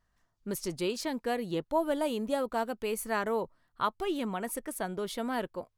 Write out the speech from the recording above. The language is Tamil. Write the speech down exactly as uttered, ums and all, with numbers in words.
மிஸ்டர் ஜெய்சங்கர் எப்போவெல்லாம் இந்தியாவுக்காக பேசுறாரோ அப்ப என் மனசுக்கு சந்தோஷமா இருக்கும்.